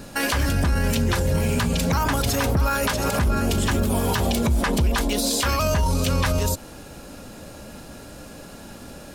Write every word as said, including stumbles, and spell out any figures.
I'ma take flight. It's so